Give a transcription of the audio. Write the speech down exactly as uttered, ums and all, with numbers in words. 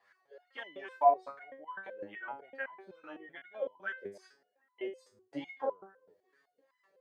yeah, you just follow some paperwork and then you don't pay taxes and then you're good to go. Like, it's, it's deeper